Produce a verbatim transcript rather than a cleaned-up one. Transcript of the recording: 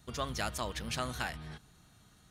庄稼造成伤害。